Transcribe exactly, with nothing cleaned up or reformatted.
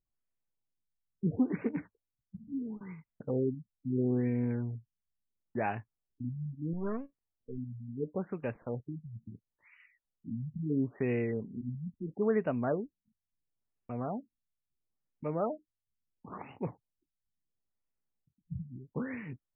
Este, ya. Uno, el loco a su casa. Así, y le dice, ¿por qué huele tan mal? ¿Mamá? ¿Mamá?